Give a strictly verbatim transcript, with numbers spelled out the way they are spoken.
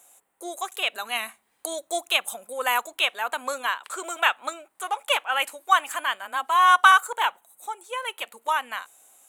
กูก็เก็บแล้วไงกูกูเก็บของกูแล้วกูเก็บแล้วแต่มึงอ่ะคือมึงแบบมึงจะต้องเก็บอะไรทุกวันขนาดนั้นนะบ้าป้าคือแบบคนที่อะไรเก็บทุกวันน่ะ